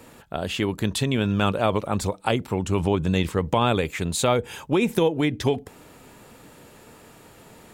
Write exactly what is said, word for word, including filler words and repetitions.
Uh, she will continue in Mount Albert until April to avoid the need for a by-election. So we thought we'd talk